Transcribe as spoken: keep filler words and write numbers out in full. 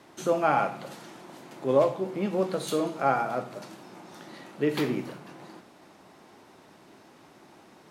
Dou a ata. Coloco em votação a ata referida.